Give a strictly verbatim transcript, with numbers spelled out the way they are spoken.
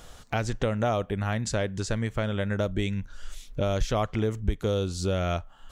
as it turned out, in hindsight, the semi-final ended up being uh, short-lived because uh,